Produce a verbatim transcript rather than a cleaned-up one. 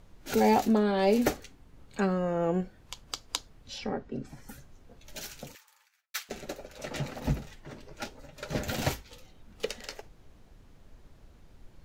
grab my um, Sharpies.